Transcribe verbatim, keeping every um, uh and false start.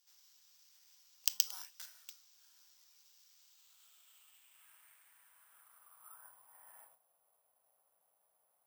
in black.